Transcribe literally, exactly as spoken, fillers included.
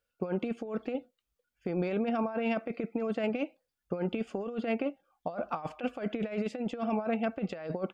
Twenty four थे, female में हमारे यहाँ पे कितने हो जाएंगे, ट्वेंटी फोर हो जाएंगे। और आफ्टर फर्टिलाइजेशन जो हमारे यहाँ पे जायगोट